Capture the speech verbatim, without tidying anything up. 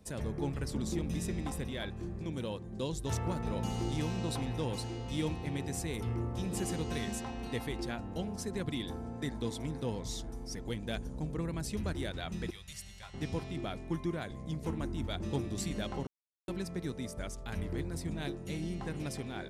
Con resolución viceministerial número doscientos veinticuatro guión dos mil dos guión M T C quince cero tres de fecha once de abril del dos mil dos. Se cuenta con programación variada, periodística, deportiva, cultural, informativa, conducida por notables periodistas a nivel nacional e internacional.